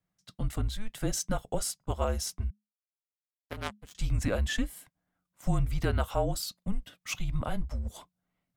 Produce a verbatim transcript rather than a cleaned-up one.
und von Südwest nach Ost bereisten. Dann bestiegen sie ein Schiff, fuhren wieder nach Haus und schrieben ein Buch.